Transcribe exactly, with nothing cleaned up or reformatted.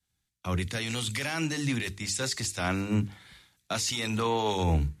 Ahorita hay unos grandes libretistas que están haciendo